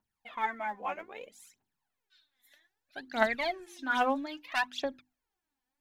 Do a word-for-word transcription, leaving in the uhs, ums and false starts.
harm our waterways. The gardens not only capture